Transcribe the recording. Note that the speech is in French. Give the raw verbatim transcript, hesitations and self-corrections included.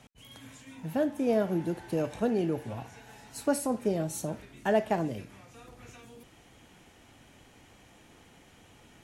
vingt et un rue Docteur René Leroy, soixante et un, cent à La Carneille.